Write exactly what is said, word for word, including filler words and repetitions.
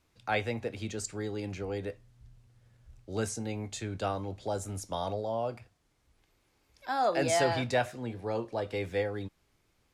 I think that he just really enjoyed listening to Donald Pleasant's monologue. Oh, and yeah. And so he definitely wrote, like, a very